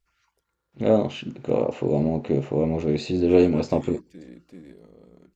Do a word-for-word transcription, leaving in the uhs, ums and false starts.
Ah non, je suis d'accord, faut vraiment que, faut vraiment que je réussisse. Déjà, il me reste un peu. T'es, t'es, t'es, euh,